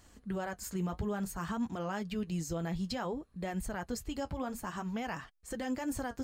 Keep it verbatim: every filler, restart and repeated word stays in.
dua ratus lima puluhan saham melaju di zona hijau dan seratus tiga puluhan saham merah, sedangkan seratus